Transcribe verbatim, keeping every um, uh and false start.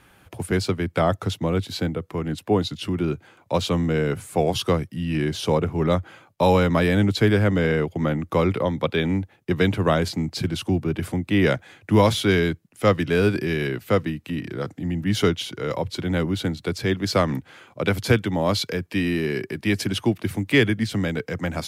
professor ved Dark Cosmology Center på Niels Bohr Instituttet, og som øh, forsker i øh, sorte huller. Og øh, Marianne, nu taler jeg her med Roman Gold om, hvordan Event Horizon-teleskopet det fungerer. Du har også, øh, før vi lavede, øh, før vi gik, eller, i min research øh, op til den her udsendelse, der talte vi sammen, og der fortalte du mig også, at det, det her teleskop, det fungerer lidt ligesom, at man har